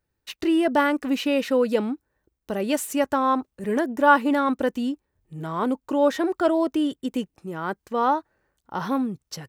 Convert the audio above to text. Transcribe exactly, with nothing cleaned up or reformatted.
राष्ट्रियब्याङ्क्विशेषोयं प्रयस्यतां ऋणग्राहिणां प्रति नानुक्रोशं करोति इति ज्ञात्वा अहं चकितः।